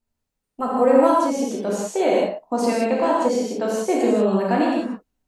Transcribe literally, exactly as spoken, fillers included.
まあ、これは知識として、星読みとか知識として自分の中に